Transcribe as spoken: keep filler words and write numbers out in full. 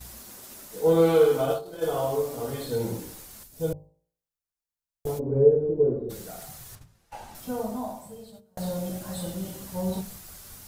오늘 말씀에 나오는 다윗은 왜 쓰고 있습니다.